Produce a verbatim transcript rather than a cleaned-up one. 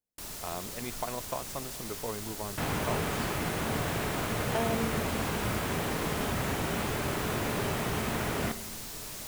Um, any final thoughts on this one before we move on to the colors? Um,